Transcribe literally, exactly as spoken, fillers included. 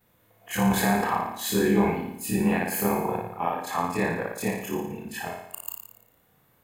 中山堂是用以纪念孙文而常见的建筑名称。